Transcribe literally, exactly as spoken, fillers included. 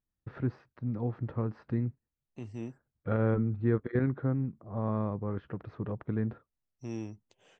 befristeten Aufenthaltsding Mhm. ähm, hier wählen können, aber ich glaube, das wurde abgelehnt. Hm.